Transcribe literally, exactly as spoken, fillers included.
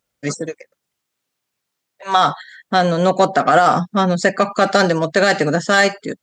りするけど。まあ、あの、残ったから、あの、せっかく買ったんで持って帰ってくださいって言っ